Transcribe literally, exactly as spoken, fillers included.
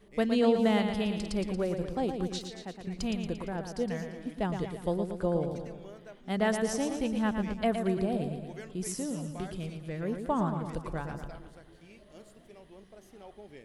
When the old man came to take away the plate which had contained the crab's dinner, he found it full of gold. And as the same thing happened every day, he soon became very fond of the crab.